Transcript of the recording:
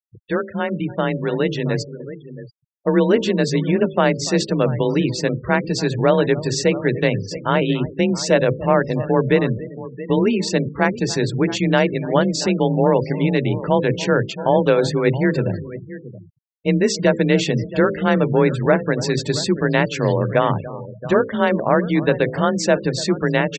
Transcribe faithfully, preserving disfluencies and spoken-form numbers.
Durkheim defined religion as a religion is a unified system of beliefs and practices relative to sacred things, that is, things set apart and forbidden, beliefs and practices which unite in one single moral community called a church, all those who adhere to them. In this definition, Durkheim avoids references to supernatural or God. Durkheim argued that the concept of supernatural